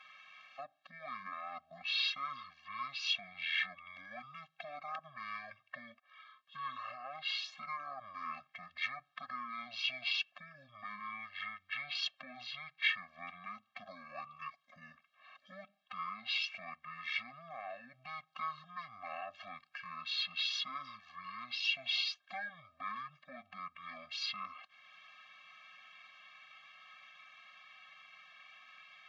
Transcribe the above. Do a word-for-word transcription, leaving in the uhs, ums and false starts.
apoiando serviços de monitoramento e rastreamento de presos por meio de dispositivo eletrônico. O texto original determinava que esses serviços também poderiam ser